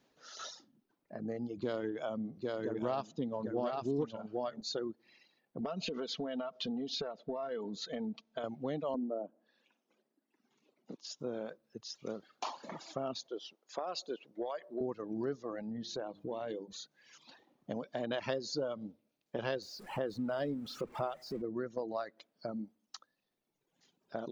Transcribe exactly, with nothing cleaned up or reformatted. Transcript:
and then you go um, go, go rafting on go white rafting water. On white. And so a bunch of us went up to New South Wales and um, went on the it's the it's the fastest fastest whitewater river in New South Wales, and and it has um, it has has names for parts of the river like um, uh,